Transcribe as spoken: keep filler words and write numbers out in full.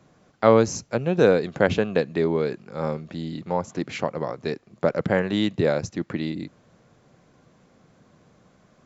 I was under the impression that they would um be more slipshod about it, but apparently they are still pretty